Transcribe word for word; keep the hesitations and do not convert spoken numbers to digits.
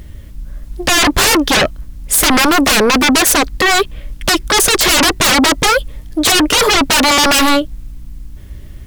ଦୁର୍ଭାଗ୍ୟ, ସେମାନେ ଦାନ ଦେବା ସତ୍ତ୍ୱେ ଟିକସ ଛାଡ଼ ପାଇବା ପାଇଁ ଯୋଗ୍ୟ ହୋଇପାରିଲେ ନାହିଁ।